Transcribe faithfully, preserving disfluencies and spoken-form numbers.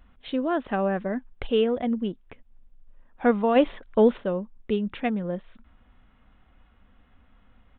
She was, however, pale and weak, her voice also being tremulous.